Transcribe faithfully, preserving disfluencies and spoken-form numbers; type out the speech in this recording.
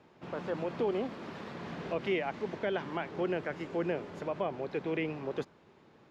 pasal motor ni. Okey, aku bukanlah mat corner, kaki corner. Sebab apa? Motor touring, motor